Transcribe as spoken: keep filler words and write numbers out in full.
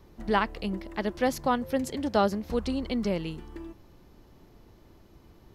Black ink at a press conference in two thousand fourteen in Delhi.